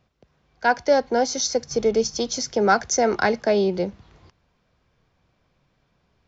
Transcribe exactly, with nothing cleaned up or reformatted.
Как ты относишься к террористическим акциям Аль-Каиды?